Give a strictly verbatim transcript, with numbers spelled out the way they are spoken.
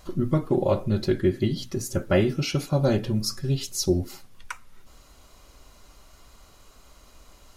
Das übergeordnete Gericht ist der Bayerische Verwaltungsgerichtshof.